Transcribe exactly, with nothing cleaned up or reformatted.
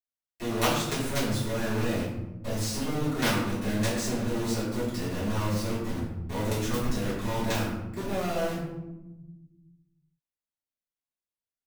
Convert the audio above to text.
They watched their friends fly away, and stood on the ground with their necks and bills uplifted and mouths open, while the trumpeter called out, "Goodbye!"